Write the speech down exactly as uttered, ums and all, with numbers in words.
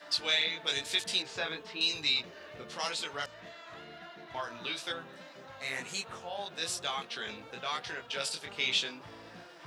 this way, but in fifteen seventeen, the, the Protestant Reverend Martin Luther, and he called this doctrine the doctrine of justification